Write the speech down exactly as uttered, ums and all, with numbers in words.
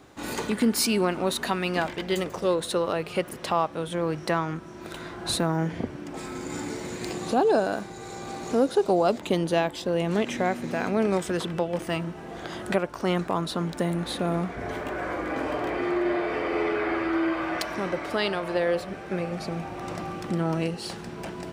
You can see when it was coming up, it didn't close till it like hit the top. It was really dumb. So, is that a, it looks like a Webkinz actually. I might try for that. I'm gonna go for this bowl thing. I got a clamp on something, so. Oh, the plane over there is making some noise.